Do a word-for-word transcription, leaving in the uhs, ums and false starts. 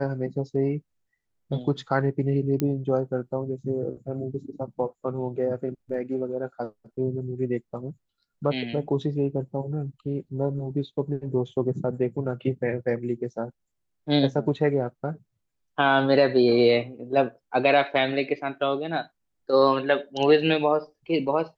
मैं हमेशा से ही मैं हम्म। कुछ खाने पीने के लिए भी इंजॉय करता हूँ, जैसे मैं मूवीज के साथ पॉपकॉर्न हो गया या फिर मैगी वगैरह खाते हुए मैं मूवी देखता हूँ। बट मैं हम्म। कोशिश यही करता हूँ ना कि मैं मूवीज को अपने दोस्तों के साथ देखूँ, ना कि फै, फैमिली के साथ। हम्म। ऐसा हम्म। कुछ है क्या आपका? हाँ, मेरा भी यही है। मतलब अगर आप फैमिली के साथ रहोगे ना, तो मतलब मूवीज में बहुत की बहुत